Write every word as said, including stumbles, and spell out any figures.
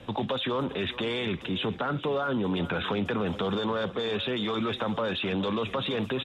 La preocupación es que el que hizo tanto daño mientras fue interventor de nueve E P S y hoy lo están padeciendo los pacientes,